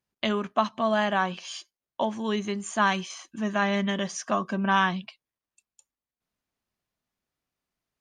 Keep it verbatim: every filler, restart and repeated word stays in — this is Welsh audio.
yw'r bobl eraill o flwyddyn saith fyddai yn yr ysgol Gymraeg.